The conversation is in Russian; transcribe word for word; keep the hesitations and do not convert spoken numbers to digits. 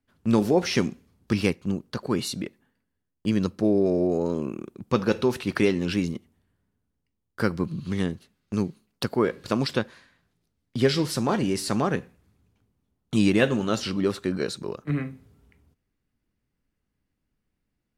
Но, в общем, блядь, ну, такое себе. Именно по подготовке к реальной жизни. Как бы, блядь, ну, такое. Потому что я жил в Самаре, я из Самары, и рядом у нас Жигулевская ГЭС была. Угу.